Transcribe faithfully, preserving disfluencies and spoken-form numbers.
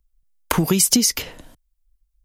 Puristisk.